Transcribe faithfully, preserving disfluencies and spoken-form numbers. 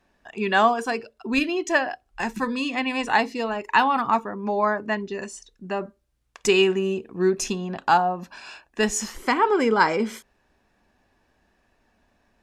You know, it's like we need to, for me anyways, I feel like I want to offer more than just the daily routine of this family life.